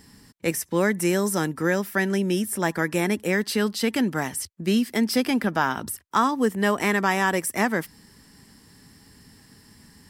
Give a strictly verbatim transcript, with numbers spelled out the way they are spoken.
Explore deals on grill-friendly meats like organic air-chilled chicken breast, beef, and chicken kebabs, all with no antibiotics ever.